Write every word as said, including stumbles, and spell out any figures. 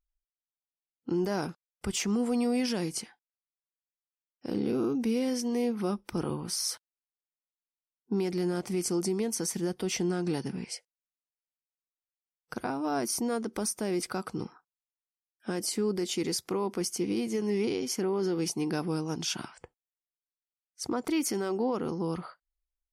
«Да, почему вы не уезжаете?» «Любезный вопрос», — медленно ответил Демент, сосредоточенно оглядываясь. «Кровать надо поставить к окну. Отсюда через пропасть виден весь розовый снеговой ландшафт. Смотрите на горы, Лорх.